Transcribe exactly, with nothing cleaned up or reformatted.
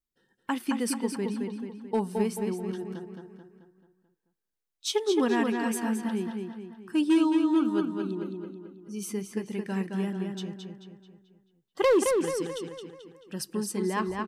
ar fi descoperit o veste urâtă. Ce număr are casa Andrei? Că eu nu-l văd bine, zise către gardianul încet. Treisprezece, răspunse leacul